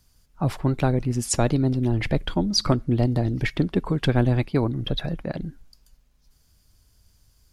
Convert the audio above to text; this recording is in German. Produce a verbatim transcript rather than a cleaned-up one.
Auf Grundlage dieses zweidimensionalen Spektrums konnten Länder in bestimmte kulturelle Regionen unterteilt werden.